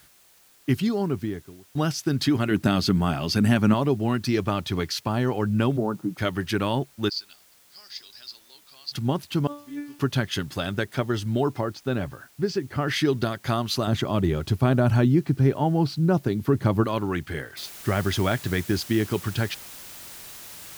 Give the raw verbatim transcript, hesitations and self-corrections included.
If you own a vehicle with less than two hundred thousand miles and have an auto warranty about to expire or no warranty coverage at all, listen up. CarShield has a low-cost month-to-month vehicle protection plan that covers more parts than ever. Visit carshield.com slash audio to find out how you could pay almost nothing for covered auto repairs. Drivers who activate this vehicle protection